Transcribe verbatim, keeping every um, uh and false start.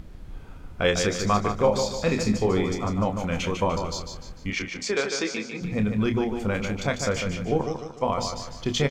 A S X Market Boss and its employees are not financial advisors. You should consider seeking independent legal, financial, taxation, or advice to check